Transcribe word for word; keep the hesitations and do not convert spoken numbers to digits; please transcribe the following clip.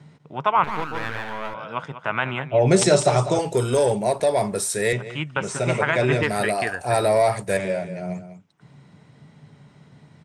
وطبعا كله يعني هو واخد تمانية. هو ميسي يستحقهم كلهم اه طبعا، بس ايه، اكيد، بس بس انا في حاجات بتكلم على بتفرق كده، اعلى فاهم. واحدة يعني آه.